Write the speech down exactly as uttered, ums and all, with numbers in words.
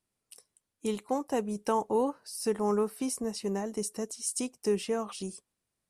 Il compte habitants au selon l'Office national des statistiques de Géorgie.